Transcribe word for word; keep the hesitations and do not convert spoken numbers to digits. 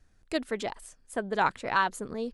"Good for Jess," said the doctor absently.